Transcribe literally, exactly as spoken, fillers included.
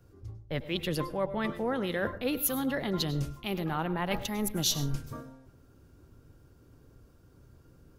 It features a four point four liter eight-cylinder engine and an automatic transmission.